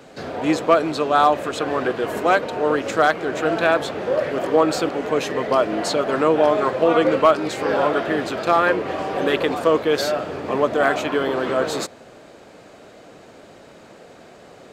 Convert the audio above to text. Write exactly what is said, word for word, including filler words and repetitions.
These buttons allow for someone to deflect or retract their trim tabs with one simple push of a button. So they're no longer holding the buttons for longer periods of time, and they can focus on what they're actually doing in regards to